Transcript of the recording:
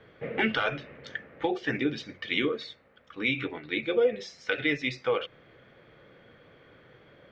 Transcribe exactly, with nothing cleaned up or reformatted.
Un tad pulksten divdesmit trijos līgava un līgavainis sagriezīs torti.